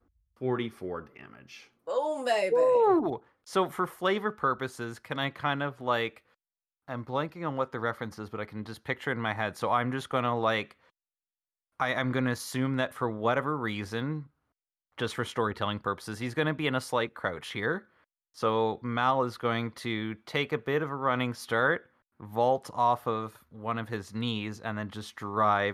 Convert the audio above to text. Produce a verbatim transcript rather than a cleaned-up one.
forty-four damage. Boom, baby. Woo! So for flavor purposes, can I kind of like... I'm blanking on what the reference is, but I can just picture it in my head. So I'm just going to like... I, I'm going to assume that for whatever reason, just for storytelling purposes, he's going to be in a slight crouch here. So Mal is going to take a bit of a running start, vault off of one of his knees, and then just drive